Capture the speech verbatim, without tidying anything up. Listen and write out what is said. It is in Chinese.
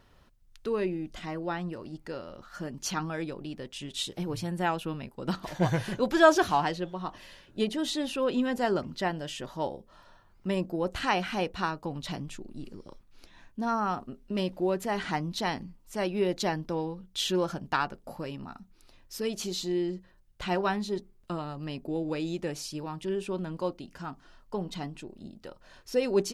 对于台湾有一个很强而有力的支持。哎，我现在要说美国的好话，我不知道是好还是不好。也就是说，因为在冷战的时候，美国太害怕共产主义了。那美国在韩战、在越战都吃了很大的亏嘛，所以其实台湾是呃美国唯一的希望，就是说能够抵抗共产主义的。所以我